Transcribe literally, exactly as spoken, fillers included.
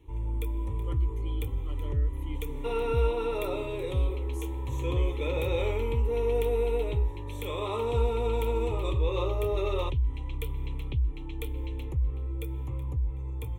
twenty-three other future.